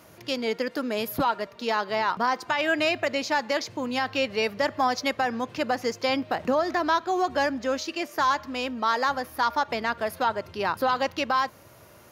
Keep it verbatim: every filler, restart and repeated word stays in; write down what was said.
के नेतृत्व में स्वागत किया गया। भाजपाइयों ने प्रदेशाध्यक्ष पूनिया के रेवदर पहुंचने पर मुख्य बस स्टैंड पर ढोल धमाकों व गर्मजोशी के साथ में माला व साफा पहनाकर स्वागत किया। स्वागत के बाद